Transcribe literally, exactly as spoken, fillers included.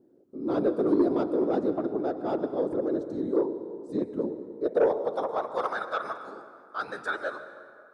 నాణ్యతను ఏమాత్రం రాజీ పడకుండా కార్లకు అవసరమైన స్టీరియో సీట్లు ఇతర ఉత్పత్తులకు అనుకూలమైన ధరలకు అందించడం